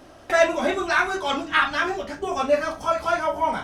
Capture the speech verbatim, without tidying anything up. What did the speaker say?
แฟนมึงบอกให้มึงล้างมือก่อนมึงอาบน้ำให้หมดทั้งตัวก่อนเนี่ยครับค่อยๆเข้าห้องอ่ะ